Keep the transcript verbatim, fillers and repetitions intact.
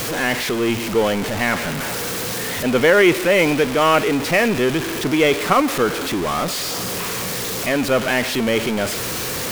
is actually going to happen. And the very thing that God intended to be a comfort to us ends up actually making us